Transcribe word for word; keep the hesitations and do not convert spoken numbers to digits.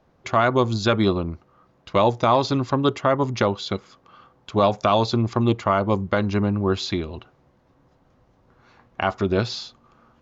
tribe of Zebulun, twelve thousand from the tribe of Joseph, twelve thousand from the tribe of Benjamin were sealed. After this,